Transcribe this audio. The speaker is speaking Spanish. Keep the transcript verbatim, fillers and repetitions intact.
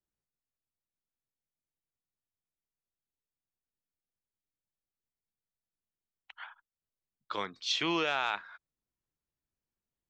Conchuda.